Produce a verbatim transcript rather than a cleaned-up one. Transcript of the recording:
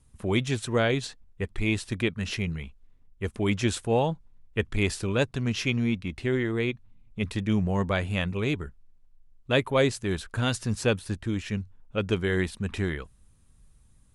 If wages rise, it pays to get machinery. If wages fall, it pays to let the machinery deteriorate and to do more by hand labor. Likewise, there is constant substitution of the various material.